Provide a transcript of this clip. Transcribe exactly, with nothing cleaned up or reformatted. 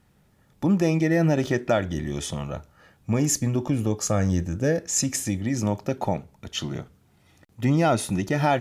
Bunu dengeleyen hareketler geliyor sonra. Mayıs bin dokuz yüz doksan yedi'de six degrees nokta com açılıyor. Dünya üstündeki her